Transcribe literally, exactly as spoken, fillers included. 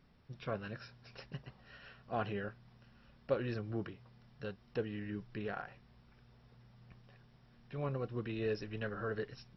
try Linux on here, but using Woobi, the W U B I. If you want to know what Woobi is, if you've never heard of it, it's